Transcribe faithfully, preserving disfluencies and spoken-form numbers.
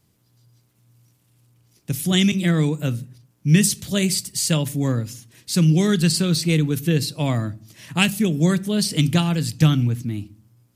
The flaming arrow of misplaced self-worth. Some words associated with this are, I feel worthless and God is done with me.